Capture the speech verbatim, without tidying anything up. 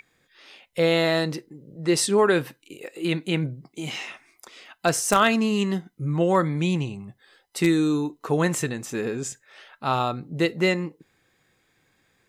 And this sort of in, in, assigning more meaning to coincidences um, that then